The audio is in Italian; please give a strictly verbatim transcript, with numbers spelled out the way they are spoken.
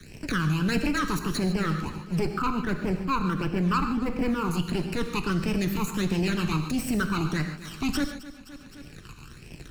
Cane, ma hai provato Special Dog? The Comical Performance per morbido e cremosi, crocchetta con carne fresca italiana di altissima qualità.